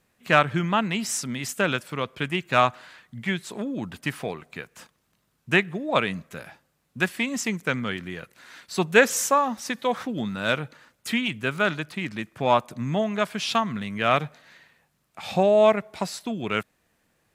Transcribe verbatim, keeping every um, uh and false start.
humanism istället för att predika Guds ord till folket. Det går inte. Det finns inte en möjlighet. Så dessa situationer tyder väldigt tydligt på att många församlingar har pastorer